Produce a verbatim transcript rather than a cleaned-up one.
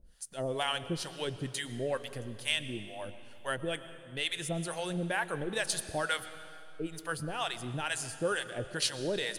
are allowing Christian Wood to do more because he can do more, where I feel like maybe the Suns are holding him back, or maybe that's just part of Ayton's personalities. He's not as assertive as Christian Wood is,